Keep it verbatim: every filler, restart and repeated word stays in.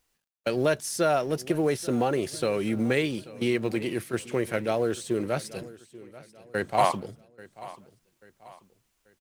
But let's uh, let's give away some money, so you may be able to get your first twenty-five dollars to invest in. Very possible. Very possible. Very possible.